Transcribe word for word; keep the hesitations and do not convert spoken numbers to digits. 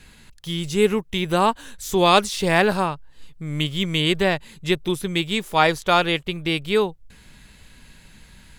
की जे रुट्टी दा सोआद शैल हा, मिगी मेद ऐ जे तुस मिगी पंज स्टार रेटिंग देगेओ।